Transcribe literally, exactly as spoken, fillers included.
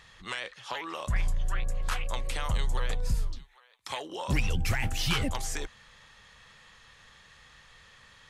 Mac, hold up. I'm counting racks. Pull up. Real trap shit. I'm sipping.